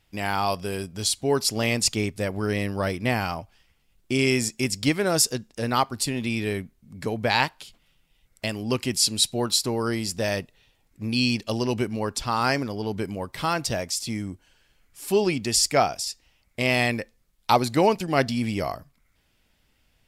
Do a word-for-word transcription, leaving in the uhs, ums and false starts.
Now, the the sports landscape that we're in right now is it's given us a, an opportunity to go back and look at some sports stories that need a little bit more time and a little bit more context to fully discuss. And I was going through my D V R,